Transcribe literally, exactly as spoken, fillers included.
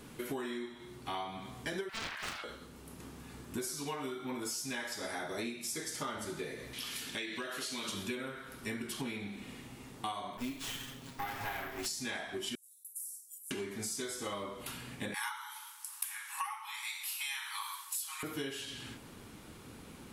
for you. Um, and they're this is one of the one of the snacks that I have. I eat six times a day. I eat breakfast, lunch, and dinner. In between um, each, I have a snack, which usually consists of an apple and probably a can of tuna fish,